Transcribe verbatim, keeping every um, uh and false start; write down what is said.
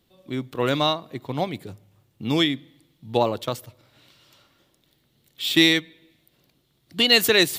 e problema economică, nu-i boala aceasta. Și, bineînțeles,